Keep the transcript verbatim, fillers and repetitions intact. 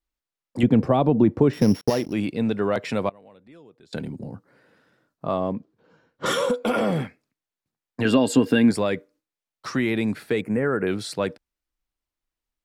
you can probably push him slightly in the direction of, I don't want to deal with this anymore. Um, there's also things like creating fake narratives, like